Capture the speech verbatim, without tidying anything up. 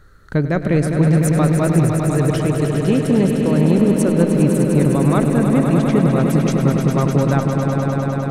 Когда происходит спад воды, завершить эту деятельность планируется до тридцать первого марта две тысячи двадцать четвёртого года.